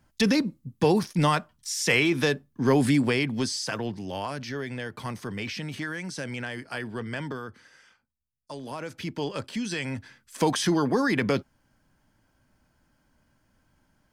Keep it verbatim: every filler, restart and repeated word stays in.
Did they both not say that Roe v. Wade was settled law during their confirmation hearings? I mean, I, I remember a lot of people accusing folks who were worried about